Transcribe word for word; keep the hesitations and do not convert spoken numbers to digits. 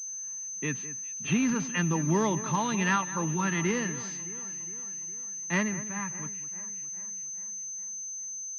It's Jesus and the world calling it out for what it is. And in fact,